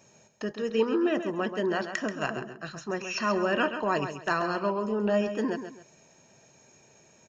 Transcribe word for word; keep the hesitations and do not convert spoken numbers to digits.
Dydw i ddim yn meddwl mai dyna'r cyfan, achos mae llawer o'r gwaith dal ar ôl i'w wneud yna.